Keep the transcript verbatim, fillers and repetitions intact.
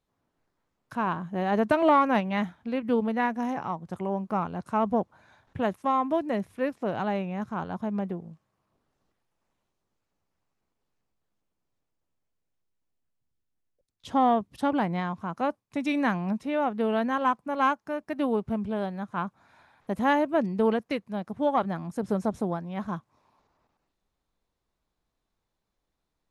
ค่ะแต่อาจจะต้องรอหน่อยไงรีบดูไม่ได้ก็ให้ออกจากโรงก่อนแล้วเข้าพวกแพลตฟอร์มพวก Netflix หรืออะไรอย่างเงี้ยค่ะแล้วค่อยมาดูชอบชอบหลายแนวค่ะก็จริงๆหนังที่แบบดูแล้วน่ารักน่ารักก็ก็ดูเพลินๆนะคะแต่ถ้าให้เหมือนดูแล้วติดหน่อยก็พวกแบบหนังสืบสวนสอบสวนเงี้ยค่ะ